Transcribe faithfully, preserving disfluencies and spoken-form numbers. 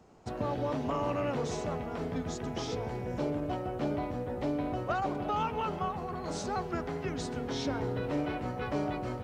One morning and the sun refused to shine. Well, I was born one morning and the sun refused to shine.